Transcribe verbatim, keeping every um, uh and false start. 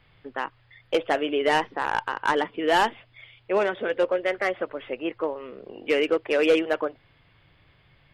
da estabilidad a, a, a la ciudad. Y bueno, sobre todo contenta de eso, por seguir con, yo digo que hoy hay una